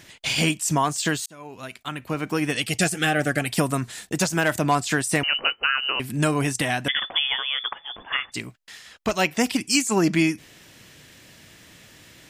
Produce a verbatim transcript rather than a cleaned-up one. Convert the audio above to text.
hates monsters so like unequivocally that it doesn't matter, they're going to kill them. It doesn't matter if the monster is Sam, know his dad. Do, but like they could easily be